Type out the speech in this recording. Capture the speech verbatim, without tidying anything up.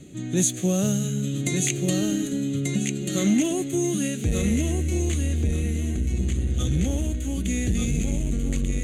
L'espoir, l'espoir, un mot pour rêver, un mot pour rêver, un mot pour guérir.